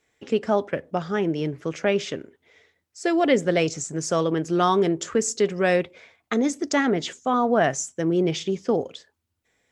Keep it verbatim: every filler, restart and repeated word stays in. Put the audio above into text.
likely culprit behind the infiltration. So what is the latest in the SolarWinds long and twisted road, and is the damage far worse than we initially thought?